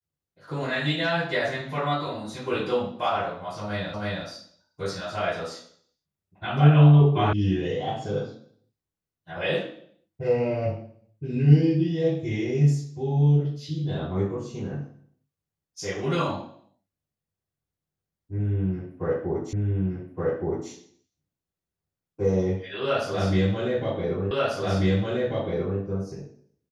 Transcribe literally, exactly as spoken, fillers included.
Es como una línea que hace en forma como un simbolito de un pájaro, más o menos, o menos. Pues si no sabes, socio. Una paloma, No, un pues pájaro. ni idea, ¿sabes? A ver. Ah, yo diría que es por China, me voy por China. ¿Seguro? Mmm, puch, mmm, puch. Eh, ¿Qué dudas, socio? También muele papel, ¿Dudas, socio? también muele papel entonces.